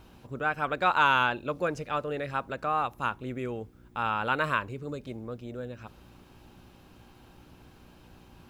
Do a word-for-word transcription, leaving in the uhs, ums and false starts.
ขอบคุณมากครับแล้วก็อ่ารบกวนเช็คเอาท์ตรงนี้นะครับแล้วก็ฝากรีวิวอ่าร้านอาหารที่เพิ่งไปกินเมื่อกี้ด้วยนะครับ